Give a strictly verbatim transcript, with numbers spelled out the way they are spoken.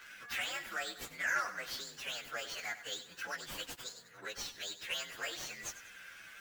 translates Neural Machine Translation Update in twenty sixteen, which made translations